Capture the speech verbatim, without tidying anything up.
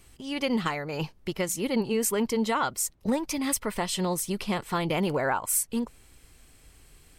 You didn't hire me because you didn't use LinkedIn Jobs. LinkedIn has professionals you can't find anywhere else. In-